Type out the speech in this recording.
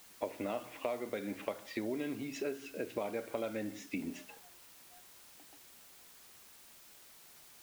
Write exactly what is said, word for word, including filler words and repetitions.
Auf Nachfrage bei den Fraktionen hieß es, es war der Parlamentsdienst.